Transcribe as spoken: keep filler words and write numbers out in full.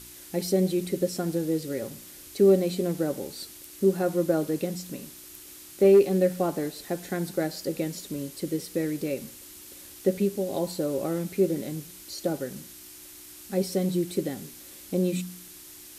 I send you to the sons of Israel, to a nation of rebels, who have rebelled against me. They and their fathers have transgressed against me to this very day. The people also are impudent and stubborn. I send you to them, and you sh-